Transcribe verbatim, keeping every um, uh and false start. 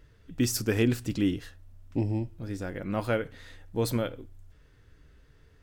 bis zu der Hälfte gleich, mhm. muss ich sagen. Nachher, was man